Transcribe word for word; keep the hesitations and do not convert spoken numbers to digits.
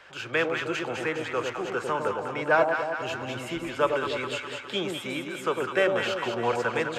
dos membros dos Conselhos de Auscultação da Comunidade nos municípios abrangidos, que incide sobre temas como orçamentos